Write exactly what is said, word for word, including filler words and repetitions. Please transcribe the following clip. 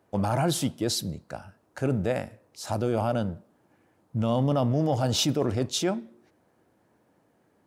말할 수 있겠습니까? 그런데 사도 요한은 너무나 무모한 시도를 했지요.